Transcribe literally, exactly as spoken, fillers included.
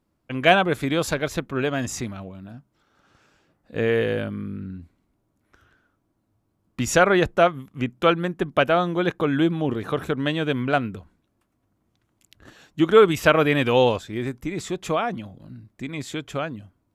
Tangana prefirió sacarse el problema encima, weón. ¿eh? Eh, Pizarro ya está virtualmente empatado en goles con Luis Murray. Jorge Ormeño temblando. Yo creo que Pizarro tiene todo. ¿sí? Tiene dieciocho años. Weón. Tiene dieciocho años.